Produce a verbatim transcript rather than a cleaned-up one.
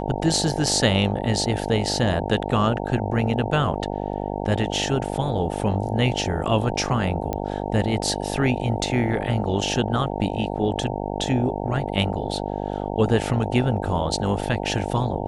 But this is the same as if they said that God could bring it about, that it should follow from the nature of a triangle, that its three interior angles should not be equal to two right angles, or that from a given cause no effect should follow.